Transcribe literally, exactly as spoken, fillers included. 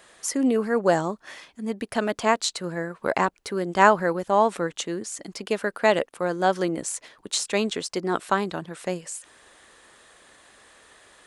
who knew her well and had become attached to her were apt to endow her with all virtues and to give her credit for a loveliness which strangers did not find on her face.